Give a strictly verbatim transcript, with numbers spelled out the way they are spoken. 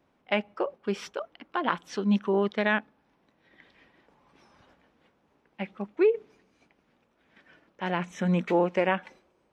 Ecco, questo è Palazzo Nicotera. Ecco qui, Palazzo Nicotera.